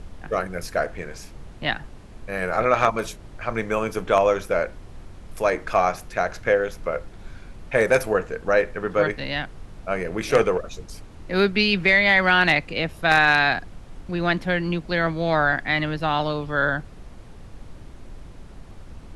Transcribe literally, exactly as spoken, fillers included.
drawing that sky penis. Yeah. And I don't know how much, how many millions of dollars that flight cost taxpayers, but hey, that's worth it, right, everybody? Worth it, yeah. Oh yeah, we showed yeah. the Russians. It would be very ironic if uh, we went to a nuclear war and it was all over